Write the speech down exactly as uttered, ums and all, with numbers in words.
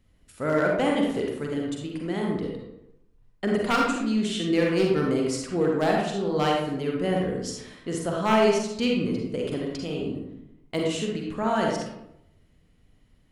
for a benefit for them to be commanded, and the contribution their labor makes toward rational life in their betters is the highest dignity they can attain, and should be prized